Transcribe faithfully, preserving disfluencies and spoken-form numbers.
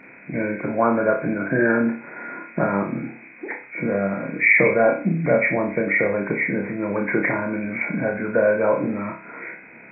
You know, you can warm it up in your hand. Um, uh, so that that's one thing. So like it's, it's in the winter time and you have your bed out in the